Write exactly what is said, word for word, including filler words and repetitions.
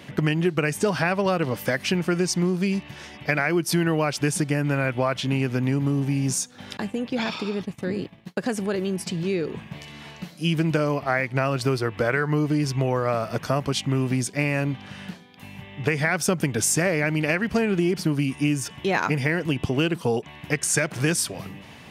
recommended, but I still have a lot of affection for this movie, and I would sooner watch this again than I'd watch any of the new movies. I think you have to give it a three because of what it means to you. Even though I acknowledge those are better movies, more uh, accomplished movies, and they have something to say. I mean, every Planet of the Apes movie is yeah. inherently political, except this one.